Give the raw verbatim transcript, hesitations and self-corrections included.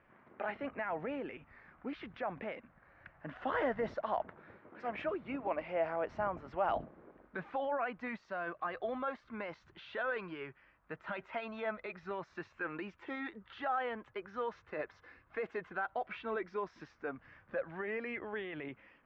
But I think now, really, we should jump in and fire this up, because I'm sure you want to hear how it sounds as well. Before I do so, I almost missed showing you the titanium exhaust system. These two giant exhaust tips fitted to that optional exhaust system that really, really